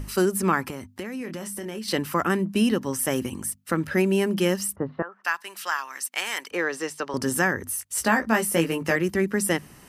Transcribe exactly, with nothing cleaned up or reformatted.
Foods Market. They're your destination for unbeatable savings, from premium gifts to show-stopping flowers and irresistible desserts. Start by saving thirty-three percent